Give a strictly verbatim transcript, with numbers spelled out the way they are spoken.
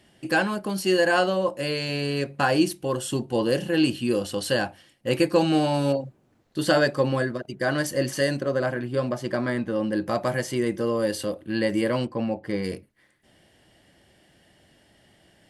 El Vaticano es considerado eh, país por su poder religioso, o sea, es que como tú sabes, como el Vaticano es el centro de la religión básicamente, donde el Papa reside y todo eso, le dieron como que